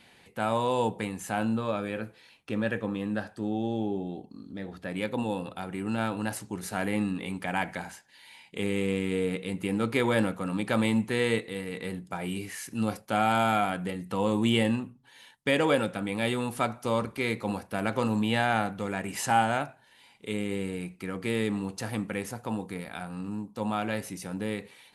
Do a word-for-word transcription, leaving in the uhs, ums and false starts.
He estado pensando a ver qué me recomiendas tú. Me gustaría como abrir una, una sucursal en, en Caracas. Eh, entiendo que, bueno, económicamente eh, el país no está del todo bien, pero bueno, también hay un factor que como está la economía dolarizada, eh, creo que muchas empresas como que han tomado la decisión